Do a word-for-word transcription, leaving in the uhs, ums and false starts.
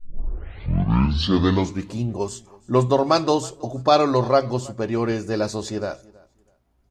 Herencia de los vikingos, los normandos ocuparon los rangos superiores de la sociedad.